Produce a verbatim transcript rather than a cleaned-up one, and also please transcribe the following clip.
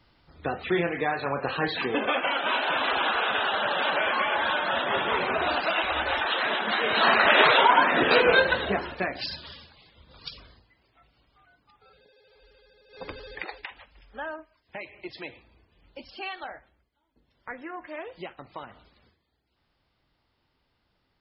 About three hundred guys I went to high school with. Yeah, thanks. Hello? Hey, it's me. It's Chandler. Are you okay? Yeah, I'm fine.